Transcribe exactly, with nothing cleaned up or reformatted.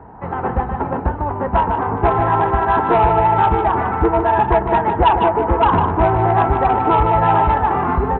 La verdad, la libertad no se paga. Sueñe la mañana, sueñe la vida. Si monta la puerta, le llamo que se va. Sueñe la vida, sueñe la mañana.